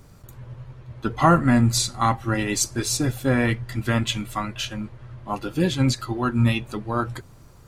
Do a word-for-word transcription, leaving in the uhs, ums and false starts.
Departments operate a specific convention function, while divisions coordinate the work